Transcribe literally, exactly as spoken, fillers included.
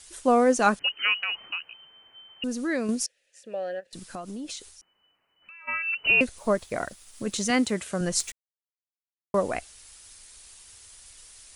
Floors occupied whose rooms, small enough to be called niches. A courtyard, which is entered from the street doorway.